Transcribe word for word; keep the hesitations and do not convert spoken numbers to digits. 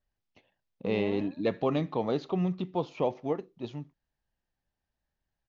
Eh, Mm, le ponen como, es como un tipo software, es un